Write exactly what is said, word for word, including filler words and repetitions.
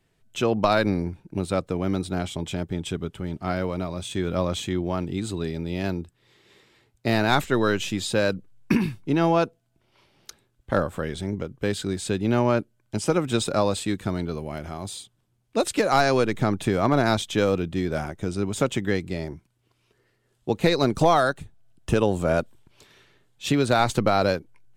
Jill Biden was at the women's national championship between Iowa and L S U, and L S U won easily in the end. And afterwards she said, you know what, paraphrasing, but basically said, you know what, instead of just L S U coming to the White House, let's get Iowa to come too. I'm going to ask Joe to do that because it was such a great game. Well, Caitlin Clark, tittle vet, she was asked about it